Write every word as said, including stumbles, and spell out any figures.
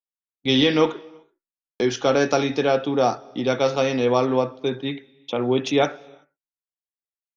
Gehienok euskara eta literatura irakasgaien ebaluatzetik salbuetsiak